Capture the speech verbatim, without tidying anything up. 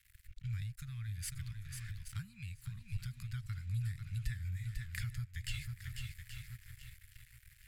まあ言い方悪いですけど、アニメイコールオタクだから見ないみたいなね方って聞く